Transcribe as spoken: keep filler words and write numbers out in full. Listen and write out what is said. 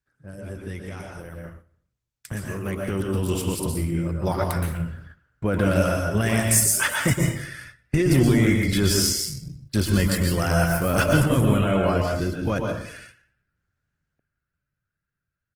that they got there. And then, like, those, those are supposed to be uh, blocking. But uh, Lance, his wig just just makes me laugh uh, when I watch this. But